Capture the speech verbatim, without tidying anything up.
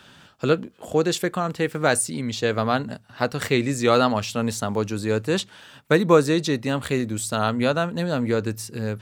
حالا خودش فکر کنم طیف وسیعی میشه و من حتی خیلی زیادم آشنا نیستم با جزئیاتش، ولی بازیای جدی هم خیلی دوست دارم. یادم نمیدونم یادت